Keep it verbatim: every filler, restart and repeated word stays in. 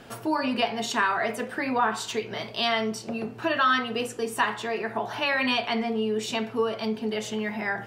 before you get in the shower. It's a pre-wash treatment, and you put it on, you basically saturate your whole hair in it, and then you shampoo it and condition your hair